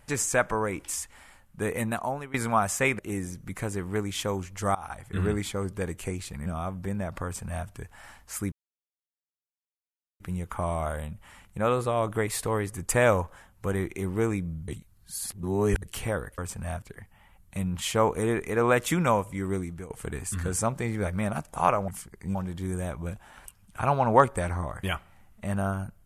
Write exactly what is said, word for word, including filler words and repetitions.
just separates the, and the only reason why I say that is because it really shows drive. It mm-hmm. really shows dedication. You know, I've been that person to have to sleep in your car, and you know, those are all great stories to tell, but it, it really the character person after and show it. It'll let you know if you're really built for this, because mm-hmm. some things you're like, man, I thought I wanted to do that, but I don't want to work that hard. Yeah, and uh,